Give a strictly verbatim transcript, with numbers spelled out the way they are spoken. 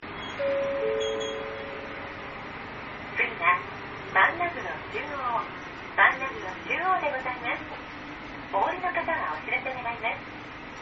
バンラグの中央、バンラグの中央でございます。お降りの方はお知らせ願います。